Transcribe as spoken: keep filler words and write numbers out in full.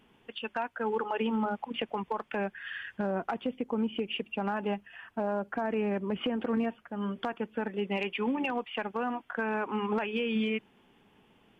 Deci dacă urmărim cum se comportă uh, aceste comisii excepționale uh, care se întrunesc în toate țările din regiune, observăm că la ei